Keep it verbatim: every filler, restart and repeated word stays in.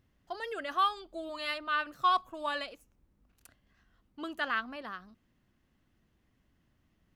เพราะมันอยู่ในห้องกูไงมาเป็นครอบครัวเลยมึงจะล้างไม่ล้าง